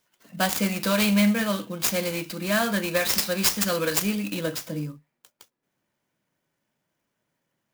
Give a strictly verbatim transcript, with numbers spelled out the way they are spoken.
Va ser editora i membre del consell editorial de diverses revistes al Brasil i l'exterior.